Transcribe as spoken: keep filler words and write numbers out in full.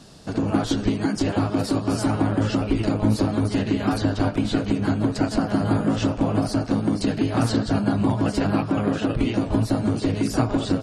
杜拉什蒂南杰拉巴索和萨拉热说彼得蒙索努杰里阿查查比舍蒂南努查查达拉热说波罗萨多努杰里阿查查南摩和杰拉和热说彼得蒙索努杰里萨普舍